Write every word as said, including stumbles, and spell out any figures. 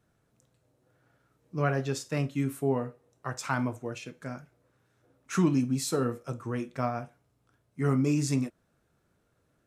Lord, I just thank you for our time of worship, God. Truly, we serve a great God. You're amazing.